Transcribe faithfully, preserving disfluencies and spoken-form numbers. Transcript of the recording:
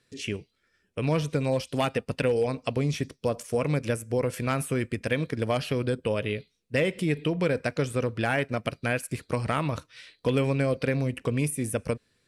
Ви можете налаштувати Patreon або інші платформи для збору фінансової підтримки для вашої аудиторії. Деякі ютубери також заробляють на партнерських програмах, коли вони отримують комісії за продаж.